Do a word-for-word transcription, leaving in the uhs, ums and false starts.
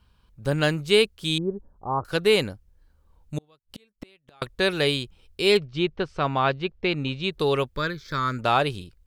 धनंजय कीर आखदे न, मुवक्किल ते डाक्टर लेई एह् जित्त समाजिक ते निजी तौर पर शानदार ही।